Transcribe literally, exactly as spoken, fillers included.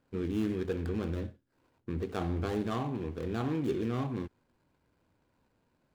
người yêu người tình của mình ấy, mình phải cầm tay nó, mình phải nắm giữ nó, mình